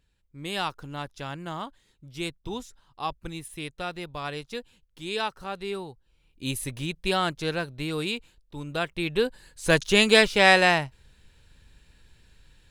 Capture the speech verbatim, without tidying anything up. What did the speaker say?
में आखना चाह्न्नां जे तुस अपनी सेह्ता दे बारे च केह् आखा दे ओ, इसगी ध्यान च रखदे होई तुं'दा ढिड्ड सच्चें गै शैल ऐ।